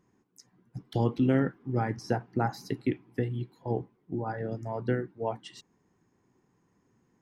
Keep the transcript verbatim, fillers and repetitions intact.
A toddler rides a plastic vehicle while another watches.